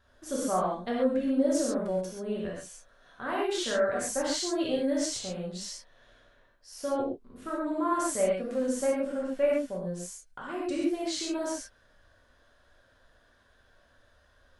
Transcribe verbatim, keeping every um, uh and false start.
us all, and would be miserable to leave us, I am sure, especially in this change. So, for Mamma's sake, and for the sake of her faithfulness, I do think she must